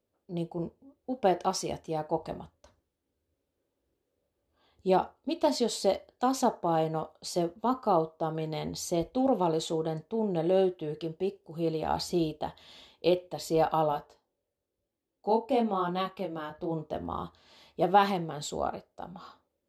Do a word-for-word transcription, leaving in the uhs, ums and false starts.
niin kuin upeat asiat jää kokematta. Ja mitäs jos se tasapaino, se vakauttaminen, se turvallisuuden tunne löytyykin pikkuhiljaa siitä, että siellä alat kokemaan, näkemään, tuntemaan ja vähemmän suorittamaan.